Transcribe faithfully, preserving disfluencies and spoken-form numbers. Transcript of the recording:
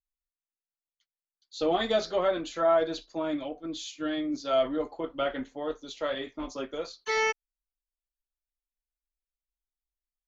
So why don't you guys go ahead and try just playing open strings uh, real quick back and forth. Just try eighth notes like this.